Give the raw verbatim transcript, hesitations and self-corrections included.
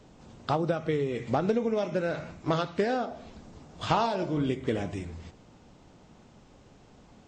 කවුද අපේ බන්දන ගුණවර්ධන මහත්තයා හාල් ගුල්ලෙක් වෙලා තියෙන්නේ.